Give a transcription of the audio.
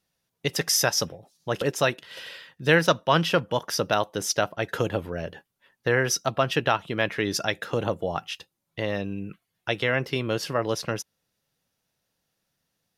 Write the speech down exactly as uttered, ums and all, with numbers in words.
it's accessible. Like, it's like there's a bunch of books about this stuff I could have read. There's a bunch of documentaries I could have watched. And I guarantee most of our listeners